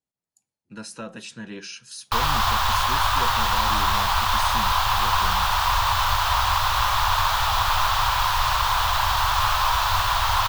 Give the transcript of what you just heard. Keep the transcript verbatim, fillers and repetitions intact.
Достаточно лишь вспомнить о последствиях аварии на Фукусиме в Японии.